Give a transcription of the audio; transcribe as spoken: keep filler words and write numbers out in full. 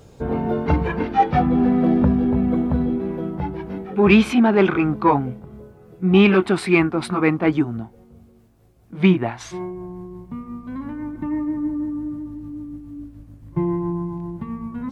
Purísima del Rincón, mil ochocientos noventa y uno. Vidas.